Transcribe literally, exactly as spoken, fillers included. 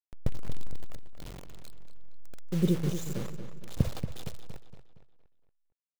Убери курсор.